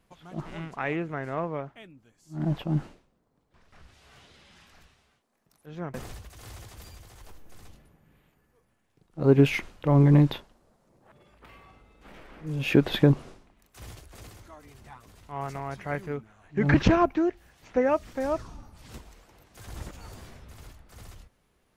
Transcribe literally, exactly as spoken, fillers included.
Mm, I use my Nova. Oh, that's fine. They're just gonna... Oh, they're just throwing grenades. Just shoot this kid. Oh no, I tried to. Dude, good job, dude! Stay up, stay up!